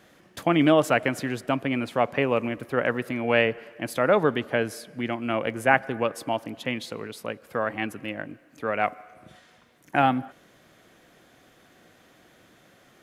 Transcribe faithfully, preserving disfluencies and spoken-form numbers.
twenty milliseconds, you're just dumping in this raw payload, and we have to throw everything away and start over because we don't know exactly what small thing changed, so we're just like throw our hands in the air and throw it out. Um,